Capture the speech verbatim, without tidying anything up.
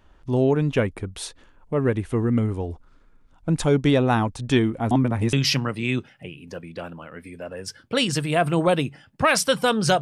Lord and Jacobs were ready for removal, and Toby allowed to do as on his Evolution review, A E W Dynamite review that is. Please, if you haven't already, press the thumbs up